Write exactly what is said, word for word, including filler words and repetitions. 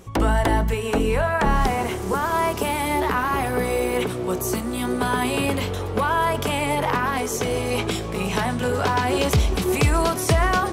But I'll be alright. Why can't I read what's in your mind? Why can't I see behind blue eyes? If you tell